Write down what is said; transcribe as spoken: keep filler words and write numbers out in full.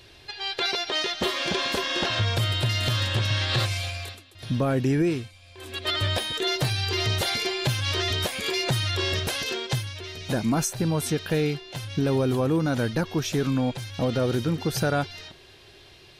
बाडीवे د مست موسیقي لولولونه د ډکو شیرونو او د اوریدونکو سره